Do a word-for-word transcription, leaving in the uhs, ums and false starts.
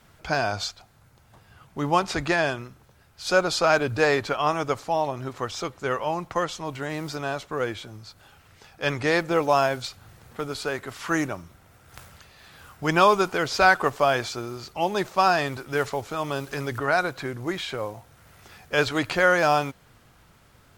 past, we once again set aside a day to honor the fallen who forsook their own personal dreams and aspirations and gave their lives for the sake of freedom. We know that their sacrifices only find their fulfillment in the gratitude we show as we carry on